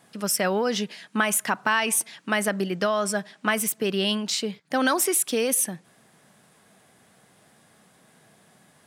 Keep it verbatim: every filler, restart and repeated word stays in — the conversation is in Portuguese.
que você é hoje, mais capaz, mais habilidosa, mais experiente. Então não se esqueça.